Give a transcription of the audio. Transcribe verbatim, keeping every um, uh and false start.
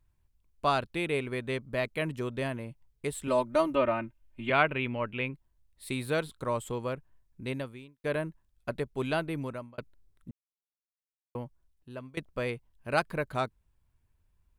ਭਾਰਤੀ railway ਦੇ backend ਜੋਧਿਆਂ ਨੇ ਇਸ ਲੌਕਡਾਊਨ ਦੌਰਾਨ ਯਾਰਡ ਰੀਮਾਡਲਿੰਗ, ਸੀਜਰਜ਼ ਕ੍ਰੌਸਓਵਰ ਦੇ ਨਵੀਨੀਕਰਨ ਅਤੇ ਪੁਲ਼ਾਂ ਦੀ ਮੁਰੰਮਤ, ਜਿਵੇਂ ਕਿ ਲੰਬਿਤ ਪਏ ਰੱਖ ਰਖਾਅ